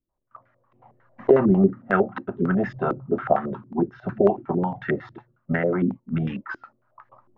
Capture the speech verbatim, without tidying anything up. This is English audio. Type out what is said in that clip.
Fleming helped administer the fund with support from artist Mary Meigs.